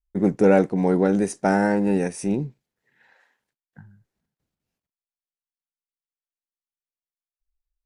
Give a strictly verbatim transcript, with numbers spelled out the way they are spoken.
cultural, como igual de España y así.